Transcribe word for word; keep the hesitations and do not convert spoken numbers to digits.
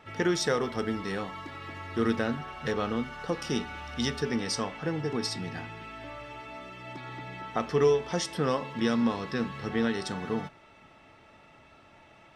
페르시아어로 더빙되어 요르단, 레바논, 터키, 이집트 등에서 활용되고 있습니다. 앞으로 파슈투너, 미얀마어 등 더빙할 예정으로